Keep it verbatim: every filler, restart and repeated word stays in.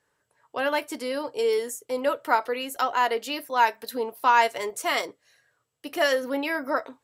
What I like to do is, in note properties, I'll add a G flag between five and ten. Because when you're